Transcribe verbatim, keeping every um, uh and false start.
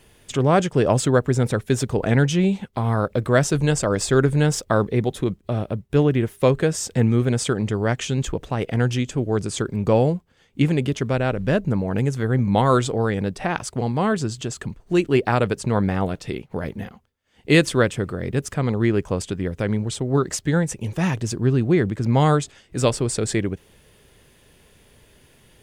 Astrologically also represents our physical energy, our aggressiveness, our assertiveness, our able to uh, ability to focus and move in a certain direction, to apply energy towards a certain goal. Even to get your butt out of bed in the morning is a very Mars-oriented task. Well, Mars is just completely out of its normality right now. It's retrograde. It's coming really close to the Earth. I mean, we're, so we're experiencing, in fact, is it really weird? Because Mars is also associated with